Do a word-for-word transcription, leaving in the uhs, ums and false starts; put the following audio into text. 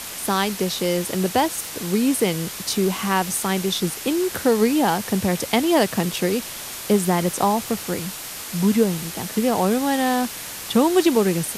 side dishes. And the best reason to have side dishes in Korea compared to any other country is that it's all for free. 무료입니다. 그게 얼마나 좋은 건지 모르겠어요.